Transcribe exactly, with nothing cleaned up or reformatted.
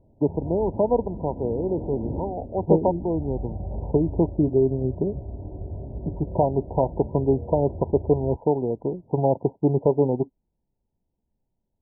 Getirmeye utanırdım kafaya, öyle söyleyeyim ama o sokakta oynuyordum. Şeyi çok iyi değil miydi? İki tane haftasında iki tane paket turnuvası oluyordu. Cumartesi günü kazanıyorduk.